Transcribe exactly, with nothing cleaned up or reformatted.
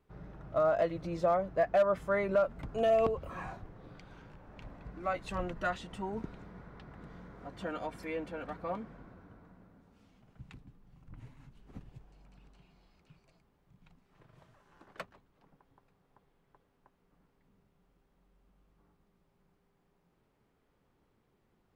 uh, L E Ds are. They're error free. Look, no lights are on the dash at all. I'll turn it off for you and turn it back on.